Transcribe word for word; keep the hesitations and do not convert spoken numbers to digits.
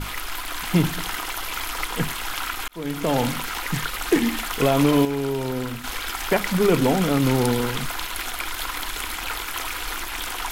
Pô, então, lá no... perto do Leblon, né, no...